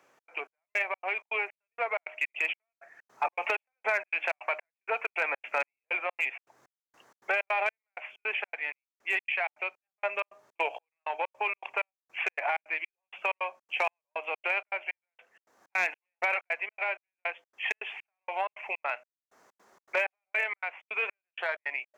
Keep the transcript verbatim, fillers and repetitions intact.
محورهای کوهستانی و برفگیر کشور حواس زنجیره چرخ و تجهیزات زمستانی الزامی است. محورهای مسجد شریعتی: یک شهداد بندان، دو خرم‌آباد پل‌دختر، سه اردبیل روستا، چهار آزادراه قزوین، پنج محور قدیم قزوین، شش سراوان فومن. محورهای مسجد شریعتی: